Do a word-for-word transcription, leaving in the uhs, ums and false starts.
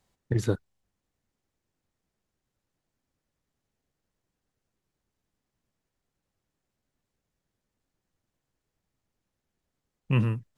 Exato. Uhum.